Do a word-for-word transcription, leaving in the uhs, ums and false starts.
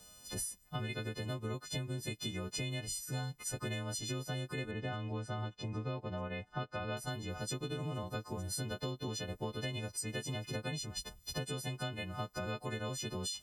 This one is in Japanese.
アメリカ拠点のブロックチェーン分析企業チェインアリシスが昨年は史上最悪レベルで暗号資産ハッキングが行われ、ハッカーがさんじゅうはちおくドルもの額を盗んだと当社レポートでにがつついたちに明らかにしました。北朝鮮関連のハッカーがこれらを主導し、